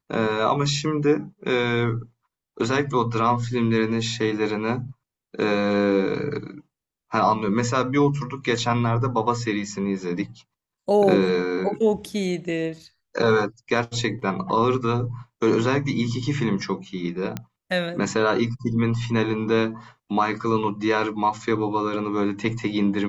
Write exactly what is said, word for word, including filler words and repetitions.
Ee, ama şimdi e, özellikle o dram filmlerini, şeylerini e, hani anlıyorum. Mesela bir oturduk geçenlerde Baba serisini izledik. Of, Ee, o çok iyidir. evet, gerçekten ağırdı. Böyle özellikle ilk iki film çok iyiydi. Evet. Mesela ilk filmin finalinde Michael'ın o diğer mafya babalarını böyle tek tek indirmesi